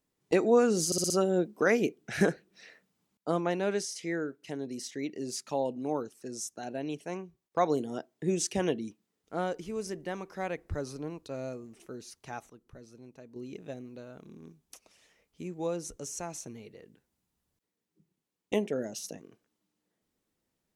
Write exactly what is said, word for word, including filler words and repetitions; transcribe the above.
It was uh, great. um, I noticed here Kennedy Street is called North. Is that anything? Probably not. Who's Kennedy? Uh, he was a Democratic president, uh, first Catholic president, I believe, and, um, he was assassinated. Interesting.